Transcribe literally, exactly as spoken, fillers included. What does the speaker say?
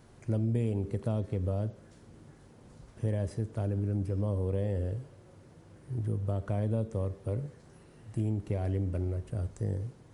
लंबे इनक़िता के बाद फिर ऐसे तालिब इल्म जमा हो रहे हैं जो बाकायदा तौर पर दीन के आलिम बनना चाहते हैं।